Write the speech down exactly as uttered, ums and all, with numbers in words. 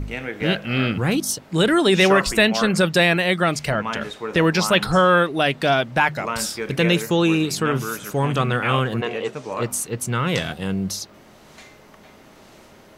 Again, we've got mm-mm. right. Literally, they Sharpie were extensions mark. of Diana Agron's character. They were just like her, like uh, backups. But then they fully the sort of formed on their own, and then it, it's it's Naya, and